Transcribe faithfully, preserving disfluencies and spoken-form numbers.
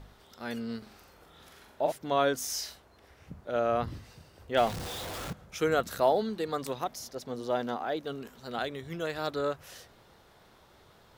Ein oftmals äh, ja, schöner Traum, den man so hat, dass man so seine, eigenen, seine eigene Hühnerherde